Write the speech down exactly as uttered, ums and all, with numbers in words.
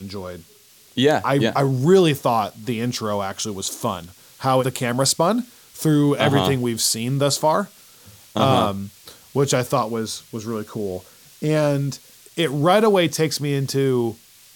enjoyed. Yeah I, yeah. I really thought the intro actually was fun. How the camera spun through uh-huh. everything we've seen thus far, uh-huh. um, which I thought was was really cool. And it right away takes me into